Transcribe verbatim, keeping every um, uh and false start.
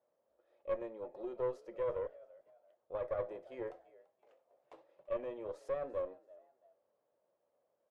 and then you'll glue those together like I did here, and then you'll sand them